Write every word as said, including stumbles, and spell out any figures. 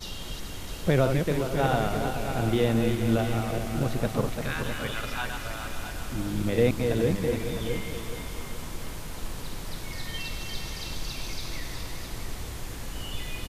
Pero a ti te gusta también la música tropical, y merengue, tal vez.